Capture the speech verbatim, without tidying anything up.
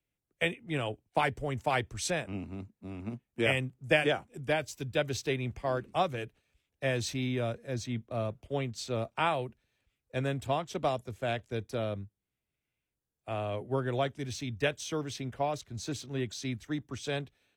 and you know, five point five percent. Mm-hmm, mm-hmm. Yeah. And that yeah. that's the devastating part of it, as he uh, as he uh, points uh, out, and then talks about the fact that um, uh, we're likely to see debt servicing costs consistently exceed three percent